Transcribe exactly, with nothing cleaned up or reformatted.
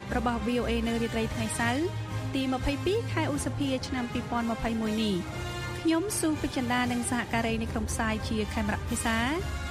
របស់ วี โอ เอ នៅរាត្រីថ្ងៃសៅរ៍ទីยี่สิบสองខែឧសភាឆ្នាំยี่สิบยี่สิบเอ็ดនេះខ្ញុំស៊ូពេជ្រចិន្តានិងសហការីនៃក្រុមផ្សាយជាខេមរៈភាសា